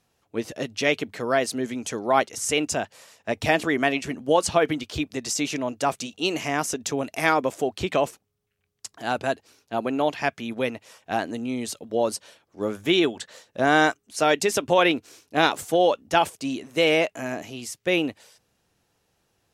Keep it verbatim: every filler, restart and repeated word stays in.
With uh, Jacob Carraz moving to right centre. Uh, Canterbury management was hoping to keep the decision on Dufty in-house until an hour before kickoff, uh, but uh, we're not happy when uh, the news was revealed. Uh, so disappointing uh, for Dufty there. Uh, he's been